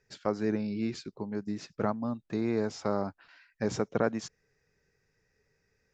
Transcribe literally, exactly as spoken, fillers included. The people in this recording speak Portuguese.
fazerem isso, como eu disse, para manter essa, essa tradição